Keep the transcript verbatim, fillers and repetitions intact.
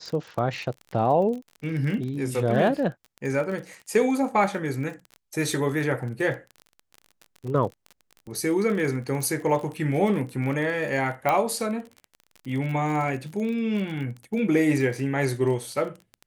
sou faixa tal Uhum, e já exatamente. era? Exatamente. Você usa a faixa mesmo, né? Você chegou a ver já como que é? Não. Você usa mesmo. Então você coloca o kimono. O kimono é, é a calça, né? E uma. É tipo um. Tipo um blazer, assim, mais grosso, sabe?